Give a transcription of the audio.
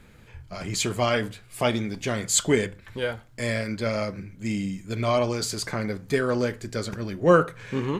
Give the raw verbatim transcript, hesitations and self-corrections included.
Uh, he survived fighting the giant squid. Yeah. And um, the the Nautilus is kind of derelict. It doesn't really work. Mm-hmm.